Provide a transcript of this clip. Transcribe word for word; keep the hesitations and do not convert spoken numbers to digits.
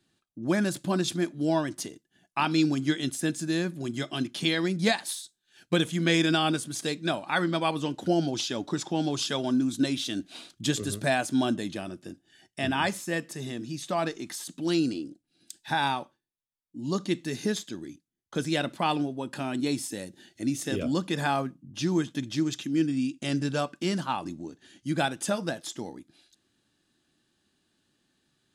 When is punishment warranted? I mean, when you're insensitive, when you're uncaring, yes. But if you made an honest mistake, no. I remember I was on Cuomo's show, Chris Cuomo's show on News Nation just mm-hmm. this past Monday, Jonathan. And mm-hmm. I said to him, he started explaining how, look at the history, because he had a problem with what Kanye said. And he said, yeah. look at how Jewish the Jewish community ended up in Hollywood. You got to tell that story.